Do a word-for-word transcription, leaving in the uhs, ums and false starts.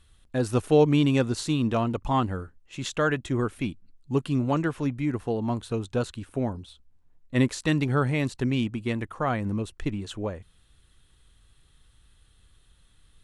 As the full meaning of the scene dawned upon her, she started to her feet, looking wonderfully beautiful amongst those dusky forms, and extending her hands to me began to cry in the most piteous way.